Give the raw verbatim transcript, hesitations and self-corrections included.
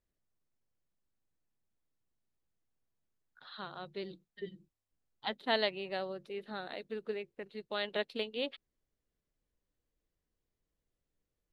हाँ बिल्कुल, अच्छा लगेगा वो चीज। हाँ, एक- बिल्कुल एक सेल्फी पॉइंट रख लेंगे।